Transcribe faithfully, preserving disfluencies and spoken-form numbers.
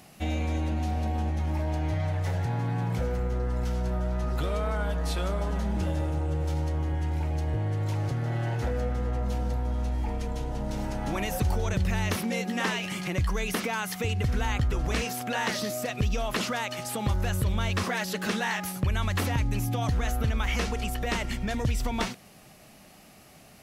When it's a quarter past midnight and the gray skies fade to black, the waves splash and set me off track, so my vessel might crash or collapse when I'm attacked and start wrestling in my head with these bad memories from my